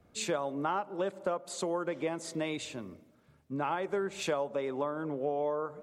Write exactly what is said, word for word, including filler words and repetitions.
shall not lift up sword against nation, neither shall they learn war